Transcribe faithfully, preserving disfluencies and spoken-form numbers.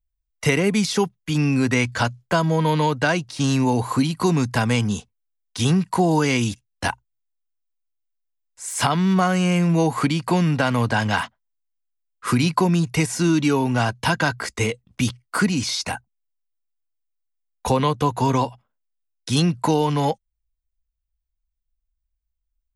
テレビショッピングで買ったものの代金を振り込むために銀行へ行った。さんまんえんを振り込んだのだが、振り込み手数料が高くてびっくりした。このところ、銀行の